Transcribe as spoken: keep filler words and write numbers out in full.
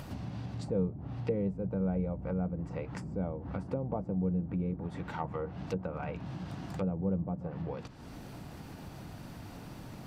So there is a delay of eleven ticks, so a stone button wouldn't be able to cover the delay, but a wooden button would.